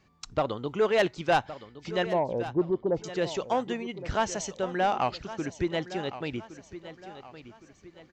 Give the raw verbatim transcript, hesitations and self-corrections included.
Pardon, donc le Real qui va Pardon, donc finalement qui va, débloquer la situation en deux minutes grâce à cet homme-là. Alors je trouve que le penalty, honnêtement, il est